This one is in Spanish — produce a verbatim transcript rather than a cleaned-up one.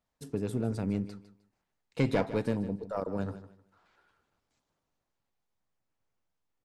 después de su lanzamiento, que ya puede tener un computador bueno.